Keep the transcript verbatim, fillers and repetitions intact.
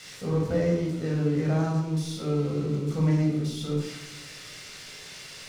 europei, Erasmus, Comenius,